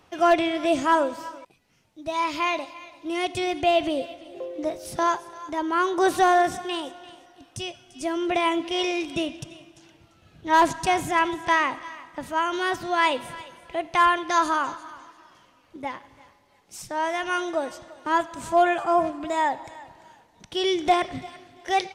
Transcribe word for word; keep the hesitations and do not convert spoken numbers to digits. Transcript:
They got into the house. They had near to the baby. The, saw, the mongoose saw the snake. It jumped and killed it. After some time, the farmer's wife returned the house. The, saw the mongoose, mouth full of blood, killed the killed